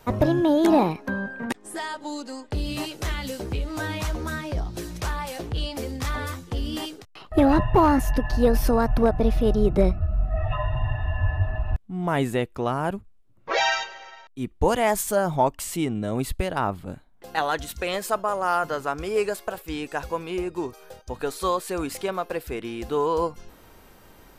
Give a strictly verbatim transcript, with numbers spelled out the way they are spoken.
A primeira. Eu aposto que eu sou a tua preferida. Mas é claro. E por essa, Roxy não esperava. Ela dispensa baladas, amigas pra ficar comigo, porque eu sou seu esquema preferido.